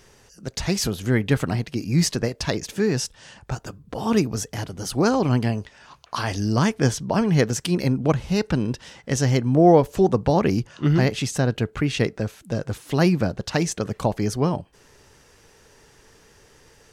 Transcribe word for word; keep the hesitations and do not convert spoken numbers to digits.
the taste was very different. I had to get used to that taste first, but the body was out of this world. And I'm going, I like this. I'm going to have this again. And what happened as I had more for the body, mm-hmm. I actually started to appreciate the, the the flavor, the taste of the coffee as well.